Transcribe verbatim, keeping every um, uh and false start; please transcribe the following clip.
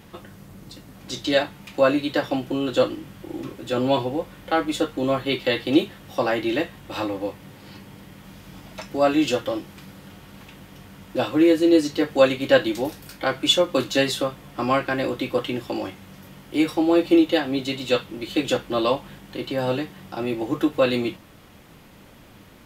যেতিয়া পোৱালিকেইটা সম্পূৰ্ণ জন্ম হ'ব তাৰ পিছত পুনৰ সেই খেৰখিনি খলাই দিলে ভাল হ'ব। পোৱালিৰ যতন গাহৰি এজনীয়ে যেতিয়া পোৱালিকেইটা দিব তাৰ পিছৰ পৰ্যায় চোৱা আমাৰ কাৰণে অতি কঠিন সময়। এই সময়খিনিতে আমি যদি বিশেষ যত্ন লওঁ তেতিয়াহ'লে আমি বহুতো পোৱালি